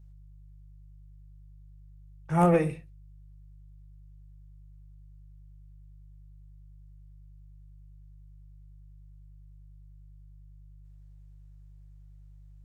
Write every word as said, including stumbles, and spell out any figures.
हाँ भाई।